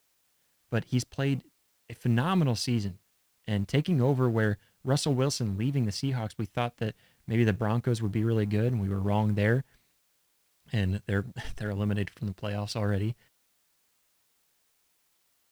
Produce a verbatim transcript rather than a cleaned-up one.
but he's played a phenomenal season and taking over where Russell Wilson leaving the Seahawks, we thought that maybe the Broncos would be really good, and we were wrong there. And they're they're eliminated from the playoffs already.